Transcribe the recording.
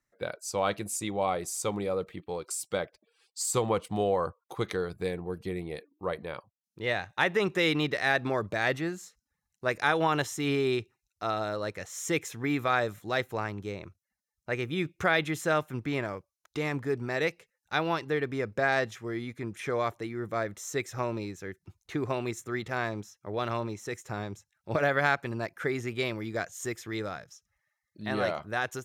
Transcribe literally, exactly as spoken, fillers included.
that. So I can see why so many other people expect so much more quicker than we're getting it right now. Yeah, I think they need to add more badges. Like, I want to see uh, like a six revive lifeline game. Like, if you pride yourself in being a damn good medic, I want there to be a badge where you can show off that you revived six homies or two homies three times or one homie six times. Whatever happened in that crazy game where you got six revives. And yeah. like that's a